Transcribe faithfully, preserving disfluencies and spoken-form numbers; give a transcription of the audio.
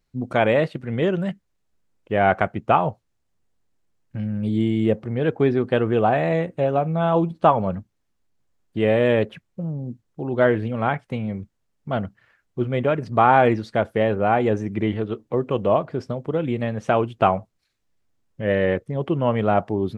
Bucareste primeiro, né? Que é a capital. Hum, e a primeira coisa que eu quero ver lá é, é lá na Old Town, mano. Que é tipo um, um lugarzinho lá que tem, mano, os melhores bares, os cafés lá e as igrejas ortodoxas estão por ali, né? Nessa Old Town. É, tem outro nome lá